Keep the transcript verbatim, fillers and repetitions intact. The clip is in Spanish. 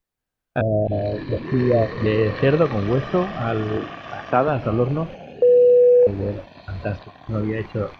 Uh, costillas de cerdo con hueso, al, asadas al horno. Muy bueno, fantástico. No había hecho